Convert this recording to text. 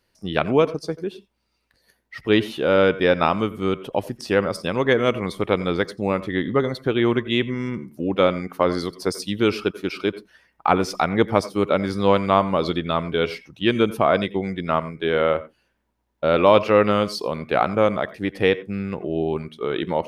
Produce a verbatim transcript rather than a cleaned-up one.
Januar tatsächlich. Sprich, äh, der Name wird offiziell am ersten Januar geändert und es wird dann eine sechsmonatige Übergangsperiode geben, wo dann quasi sukzessive, Schritt für Schritt alles angepasst wird an diesen neuen Namen, also die Namen der Studierendenvereinigungen, die Namen der äh, Law Journals und der anderen Aktivitäten und äh, eben auch